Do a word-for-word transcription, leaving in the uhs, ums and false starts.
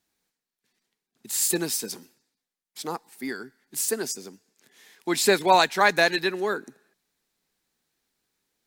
It's cynicism. It's not fear. It's cynicism, which says, well, I tried that and it didn't work.